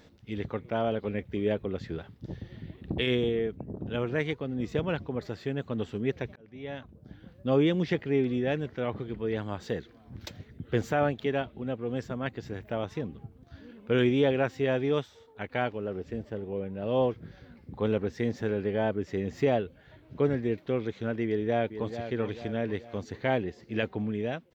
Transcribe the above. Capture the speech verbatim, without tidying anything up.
y les cortaba la conectividad con la ciudad. Eh, la verdad es que cuando iniciamos las conversaciones, cuando asumí esta alcaldía, no había mucha credibilidad en el trabajo que podíamos hacer. Pensaban que era una promesa más que se les estaba haciendo. Pero hoy día, gracias a Dios, acá con la presencia del gobernador, con la presencia de la delegada presidencial, con el director regional de vialidad, consejeros regionales, concejales y la comunidad,